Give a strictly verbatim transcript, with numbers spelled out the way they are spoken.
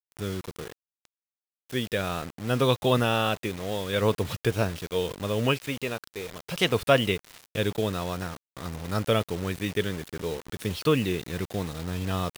ということで、ついてはなんとかコーナーっていうのをやろうと思ってたんだけど、まだ思いついてなくて、まあ、竹とふたりでやるコーナーはな、あの、なんとなく思いついてるんですけど、別にひとりでやるコーナーがないなと